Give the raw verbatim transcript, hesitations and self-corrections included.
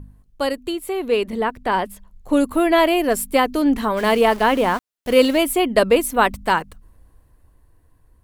परतीचे वेध लागताच खुळखुळणारे रस्त्यातून धावणाऱ्या गाड्या रेल्वेचे डबेच वाटतात.